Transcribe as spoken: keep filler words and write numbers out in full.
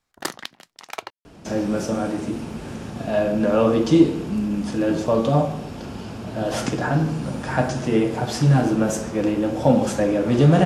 المسؤوليتي نعوهتي في الفلطة سكتحن حتى كابسينا زماسك قليلا بخوم مستقر بجمرة